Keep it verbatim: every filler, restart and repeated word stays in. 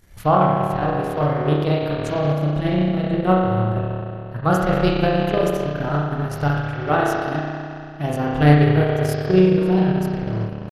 Far, far before I regained control of the plane, I do not know, but I must have been very close to the ground when I started to rise again, as I plainly heard the squeak of animals below.